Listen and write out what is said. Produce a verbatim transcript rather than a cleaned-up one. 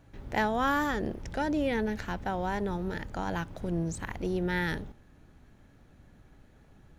แปลว่าก็ดีแล้วนะคะแปลว่าน้องหมาก็รักคุณสาดีมาก